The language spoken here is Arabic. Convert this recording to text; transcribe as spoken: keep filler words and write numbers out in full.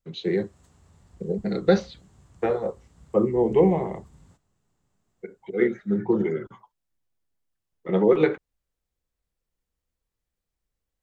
نفسية. آه، بس ف- فالموضوع كويس من كله يعني. أنا بقول لك